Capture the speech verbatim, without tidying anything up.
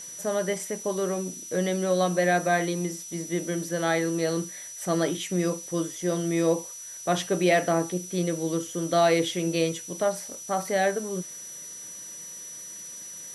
Sana destek olurum. Önemli olan beraberliğimiz. Biz birbirimizden ayrılmayalım. Sana iş mi yok, pozisyon mu yok? Başka bir yerde hak ettiğini bulursun. Daha yaşın genç. Bu tarz tavsiyelerde bulun.